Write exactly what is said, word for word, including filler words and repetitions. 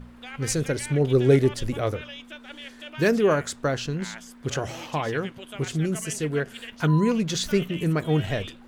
in the sense that it's more related to the other. Then there are expressions which are higher, which means to say where I'm really just thinking in my own head.